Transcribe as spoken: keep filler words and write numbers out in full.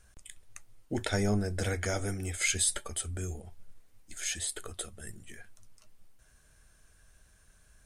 "Utajone drga we mnie wszystko, co było i wszystko, co będzie."